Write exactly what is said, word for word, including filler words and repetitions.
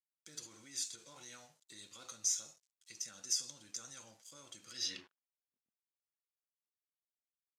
Pedro Luis de Orléans et Bragança était un descendant du dernier empereur du Brésil.